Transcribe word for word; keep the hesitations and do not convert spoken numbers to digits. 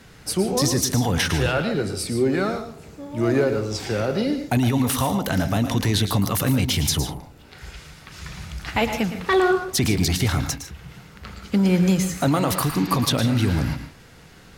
zu uns. Sie sitzt im Rollstuhl. Ferdi, das ist Julia. Julia, das ist Ferdi. Eine junge Frau mit einer Beinprothese kommt auf ein Mädchen zu. Hi Tim. Hallo. Sie geben sich die Hand. Ich bin die Denise. Ein Mann auf Krücken kommt zu einem Jungen.